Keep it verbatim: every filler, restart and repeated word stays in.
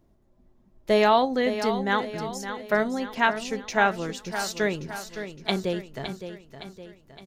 They all lived they in all mountains, lived in mountains, firmly captured travelers with strings, and ate them.